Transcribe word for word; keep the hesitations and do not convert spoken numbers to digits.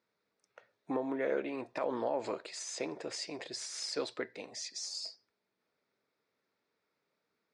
Uma mulher oriental nova que senta-se entre seus pertences.